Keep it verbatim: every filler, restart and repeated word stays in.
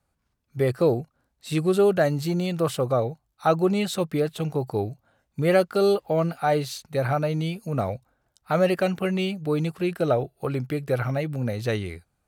बेखौ जिगुजौ दाइनजि नि दशकआव आगुनि स'भियेट संघखौ मिरेकल अन आइस देरहानायनि उनाव आमेरिकानफोरनि बयनिख्रुइ गोलाव अलिम्पिक देरहानाय बुंनाय जायो।